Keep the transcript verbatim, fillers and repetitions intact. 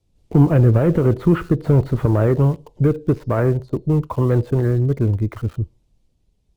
Um eine weitere Zuspitzung zu vermeiden, wird bisweilen zu unkonventionellen Mitteln gegriffen.